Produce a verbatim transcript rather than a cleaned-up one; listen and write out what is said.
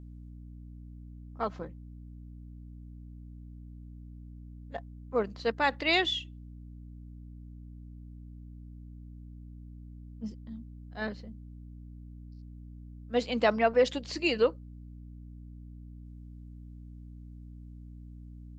Qual foi? Pronto, é pá, três. Ah, sim. Mas então é melhor ver tudo seguido.